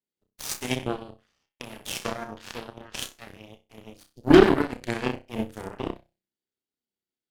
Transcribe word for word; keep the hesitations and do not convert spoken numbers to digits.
stable and strong fillers. I mean, and it's really, really good inverted.